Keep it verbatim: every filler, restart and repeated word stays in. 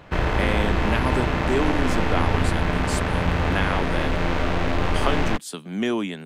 And now that billions of dollars have been spent, now that hundreds of millions